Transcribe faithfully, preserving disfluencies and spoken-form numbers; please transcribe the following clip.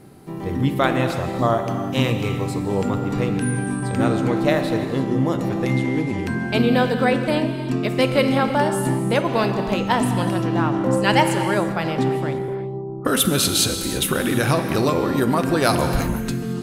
They refinanced our car and gave us a lower monthly payment. So now there's more cash at the end of the month for things we really need. And you know the great thing? If they couldn't help us, they were going to pay us one hundred dollars. Now that's a real financial friend. First Mississippi is ready to help you lower your monthly auto payment.